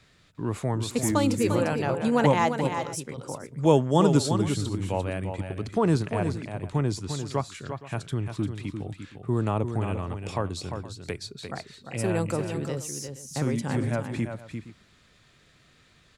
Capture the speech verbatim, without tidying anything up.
reforms. Explain to, to people who don't know. You want to well, add people to the Supreme Court. Well, one well, of the solutions would involve adding people, but the point isn't adding people. The point is the structure has to include people who are not appointed on a partisan basis. Right. So we don't go through this every time. So you have people.